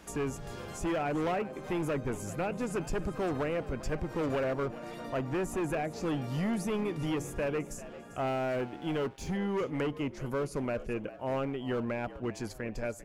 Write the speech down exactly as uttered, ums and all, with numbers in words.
See, I like things like this. It's not just a typical ramp, a typical whatever. Like this is actually using the aesthetics, uh, you know, to make a traversal method on your map, which is fantastic.